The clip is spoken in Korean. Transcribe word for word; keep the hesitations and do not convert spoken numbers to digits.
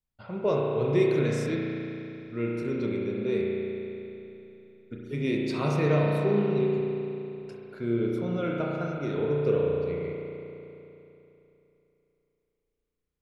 한 번 원데이 클래스를 들은 적이 있는데 그 되게 자세랑 손 이렇게 그 손을 딱 하는 게 어렵더라고요, 되게.